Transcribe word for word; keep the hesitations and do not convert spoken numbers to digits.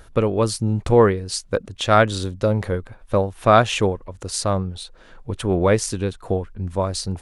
but it was notorious that the charges of Dunkirk fell far short of the sums which were wasted at court in vice and